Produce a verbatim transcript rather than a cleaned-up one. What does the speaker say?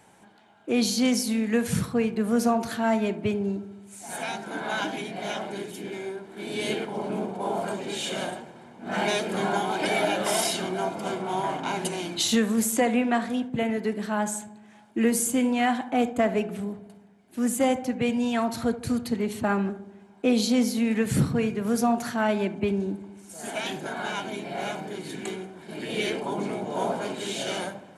Et Jésus, le fruit de vos entrailles, est béni. Sainte Marie, Mère de Dieu, priez pour nous pauvres pécheurs, maintenant et à l'heure de notre mort. Amen. Je vous salue Marie, pleine de grâce. Le Seigneur est avec vous. Vous êtes bénie entre toutes les femmes. Et Jésus, le fruit de vos entrailles, est béni. Sainte Marie, Mère de Dieu, priez pour nous pauvres pécheurs,